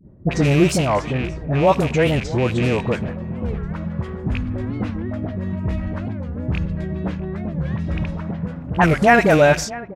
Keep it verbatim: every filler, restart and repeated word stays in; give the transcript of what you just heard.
Into leasing options, and welcome trade-ins towards your new equipment. At Mechanica Lifts,